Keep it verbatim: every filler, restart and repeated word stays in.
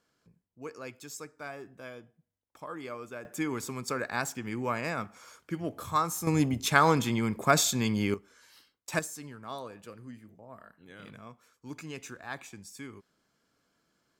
what, like just like that that party I was at too, where someone started asking me who I am. People will constantly be challenging you and questioning you, testing your knowledge on who you are. Yeah. You know, looking at your actions too.